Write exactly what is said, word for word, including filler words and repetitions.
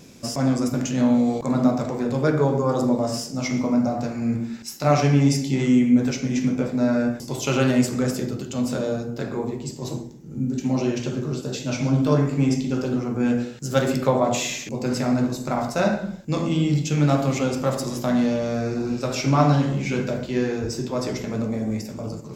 Z panią zastępczynią komendanta powiatowego, była rozmowa z naszym komendantem Straży Miejskiej. My też mieliśmy pewne spostrzeżenia i sugestie dotyczące tego, w jaki sposób być może jeszcze wykorzystać nasz monitoring miejski do tego, żeby zweryfikować potencjalnego sprawcę. No i liczymy na to, że sprawca zostanie zatrzymany i że takie sytuacje już nie będą miały miejsca bardzo wkrótce.